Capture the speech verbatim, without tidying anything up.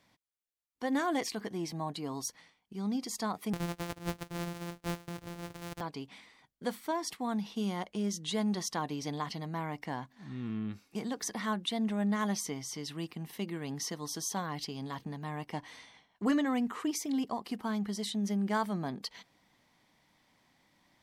But now let's look at these modules. You'll need to start thinking study. The first one here is Gender Studies in Latin America. Mm. It looks at how gender analysis is reconfiguring civil society in Latin America. Women are increasingly occupying positions in government.